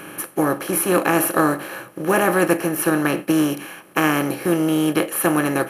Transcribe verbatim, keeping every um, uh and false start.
or P C O S or whatever the concern might be, and who need someone in their